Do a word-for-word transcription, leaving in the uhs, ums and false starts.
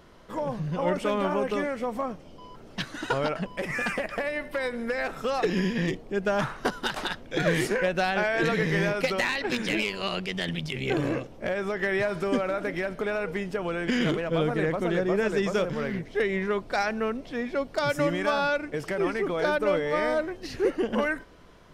Ahora sentar aquí en el sofá. A ver. ¡Ey, pendejo! ¿Qué tal? ¿Qué tal? Es lo que querías tú. ¿Qué tal, pinche viejo? ¿Qué tal, pinche viejo? Eso querías tú, ¿verdad? Te querías colear al pinche abuelo. Mira, mira, pásale, pásale, pásale, pásale, se hizo, por aquí. Se hizo canon, se hizo canon, sí, mira, Mar. Es canónico esto, eh.